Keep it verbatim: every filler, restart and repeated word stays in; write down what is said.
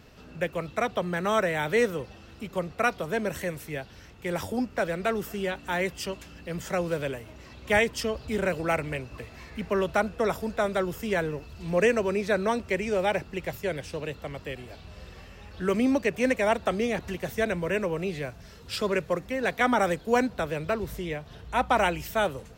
de contratos menores a dedo y contratos de emergencia que la Junta de Andalucía ha hecho en fraude de ley, que ha hecho irregularmente. Y por lo tanto la Junta de Andalucía, el Moreno Bonilla, no han querido dar explicaciones sobre esta materia. Lo mismo que tiene que dar también explicaciones Moreno Bonilla sobre por qué la Cámara de Cuentas de Andalucía ha paralizado